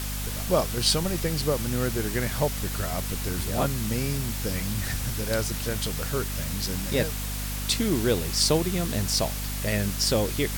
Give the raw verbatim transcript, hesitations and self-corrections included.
Well, there's so many things about manure that are going to help the crop, but there's yep. one main thing that has the potential to hurt things. And yeah, two really, sodium and salt. And so here,